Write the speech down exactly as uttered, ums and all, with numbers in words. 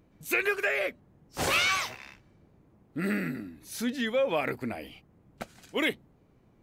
全力で。うん、筋は悪くない。おれ